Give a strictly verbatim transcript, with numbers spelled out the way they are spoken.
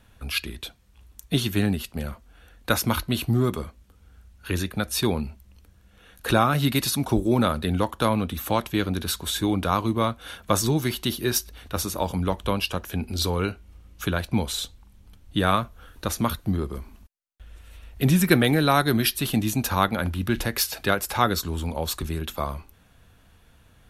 steht. Ich will nicht mehr. Das macht mich mürbe. Resignation. Klar, hier geht es um Corona, den Lockdown und die fortwährende Diskussion darüber, was so wichtig ist, dass es auch im Lockdown stattfinden soll, vielleicht muss. Ja, das macht mürbe. In diese Gemengelage mischt sich in diesen Tagen ein Bibeltext, der als Tageslosung ausgewählt war.